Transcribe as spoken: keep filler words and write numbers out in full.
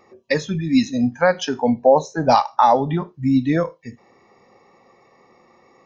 È suddivisa in tracce composte da audio, video e